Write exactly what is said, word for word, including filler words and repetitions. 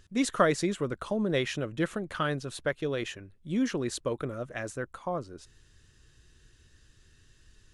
These crises were the culmination of different kinds of speculation, usually spoken of as their causes.